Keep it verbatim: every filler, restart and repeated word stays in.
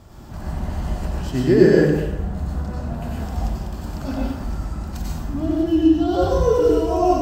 She did.